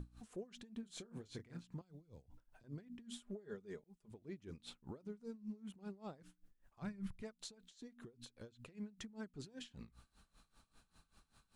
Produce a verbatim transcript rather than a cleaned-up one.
forced into service against my will, and made to swear the oath of allegiance rather than lose my life, I have kept such secrets as came into my possession.